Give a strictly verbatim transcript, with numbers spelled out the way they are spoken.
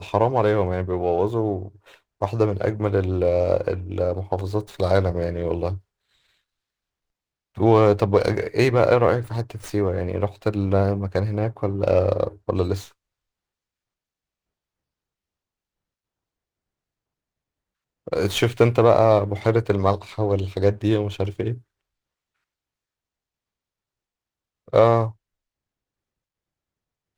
حرام عليهم يعني، بيبوظوا واحدة من أجمل ال- المحافظات في العالم يعني والله. وطب إيه بقى، إيه رأيك في حتة سيوة؟ يعني رحت المكان هناك ولا ولا لسه؟ شفت أنت بقى بحيرة الملح والحاجات دي ومش عارف إيه؟ آه.